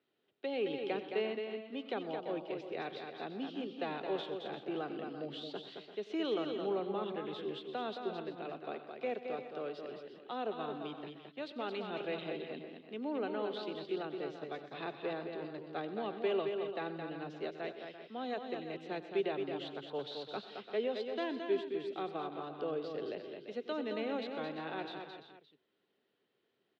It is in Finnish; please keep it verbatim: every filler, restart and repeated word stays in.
Peili käteen, mikä mua oikeasti ärsyttää, mihin tämä osuu tämä tilanne mussa. Ja silloin mulla on mahdollisuus taas tuhannen talapaikka kertoa toiselle, arvaa mitä. Jos mä oon ihan rehellinen, niin mulla nousi siinä tilanteessa vaikka häpeän tunne tai mua pelotti tämmöinen asia. Tai mä ajattelin, että sä et pidä musta koska. Ja jos tämän pystyisi avaamaan toiselle, niin se toinen ei olisikaan enää ärsyttynyt.